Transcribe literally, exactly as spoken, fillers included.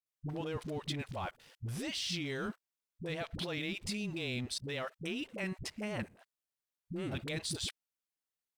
Well, they were fourteen and five. This year, they have played eighteen games. They are eight and ten mm. against the spread.